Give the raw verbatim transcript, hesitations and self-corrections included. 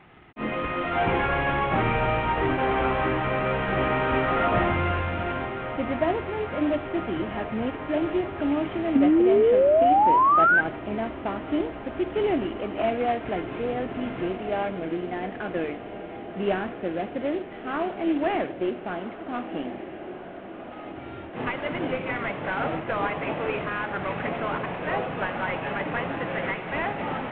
The developments in the city have made plenty of commercial and residential spaces, but not enough parking, particularly in areas like J L T, J B R, Marina and others. We asked the residents how and where they find parking. I live in J B R myself, so I thankfully have remote control access, but like my friends, it's a nightmare.